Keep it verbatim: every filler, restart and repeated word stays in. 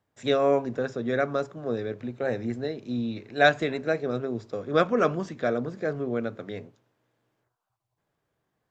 y todo eso. Yo era más como de ver películas de Disney y La Sirenita es la que más me gustó. Y más por la música, la música es muy buena también.